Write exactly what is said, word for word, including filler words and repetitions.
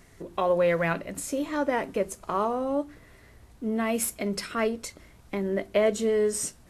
all the way around, and see how that gets all nice and tight, and the edges